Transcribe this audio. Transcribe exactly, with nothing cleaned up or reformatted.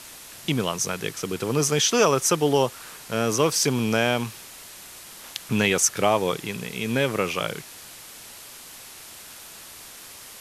І Мілан знайде, як забити. Вони знайшли, але це було зовсім не, не яскраво і не, і не вражають.